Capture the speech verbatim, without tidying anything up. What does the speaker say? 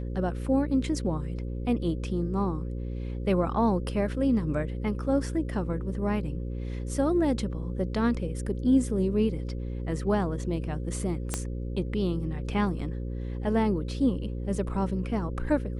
about four inches wide and eighteen long. They were all carefully numbered and closely covered with writing, so legible that Dantes could easily read it, as well as make out the sense, it being in Italian, a language he, as a Provençal, perfectly